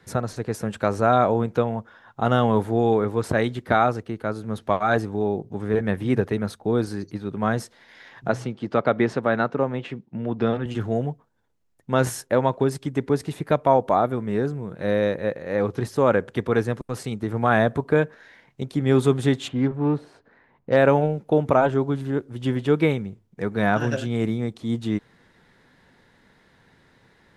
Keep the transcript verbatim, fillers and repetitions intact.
pensar nessa questão de casar, ou então, ah não, eu vou, eu vou sair de casa aqui, casa dos meus pais, e vou, vou viver minha vida, ter minhas coisas e tudo mais, assim que tua cabeça vai naturalmente mudando de rumo, mas é uma coisa que depois que fica palpável mesmo, é, é, é outra história, porque, por exemplo, assim, teve uma época em que meus objetivos eram comprar jogo de, vi- de videogame. Eu ganhava um dinheirinho aqui